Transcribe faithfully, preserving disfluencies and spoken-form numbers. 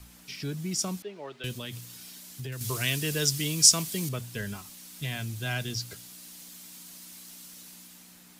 should be something, or they're like they're branded as being something, but they're not, and that is